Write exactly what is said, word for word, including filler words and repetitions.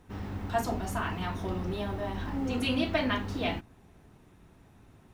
ผสมผสานแนวโคโลเนียลด้วยค่ะจริงๆที่เป็นนักเขียน